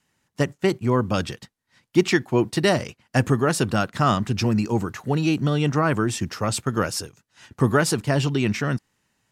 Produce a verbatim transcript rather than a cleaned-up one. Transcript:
that fit your budget. Get your quote today at Progressive dot com to join the over twenty-eight million drivers who trust Progressive. Progressive Casualty Insurance.